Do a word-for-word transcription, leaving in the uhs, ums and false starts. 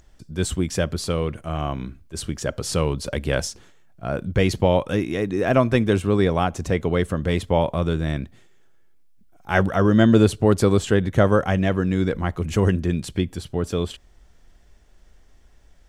This week's episode, um, this week's episodes, I guess, uh, baseball. I, I don't think there's really a lot to take away from baseball other than I, I remember the Sports Illustrated cover. I never knew that Michael Jordan didn't speak to Sports Illustrated.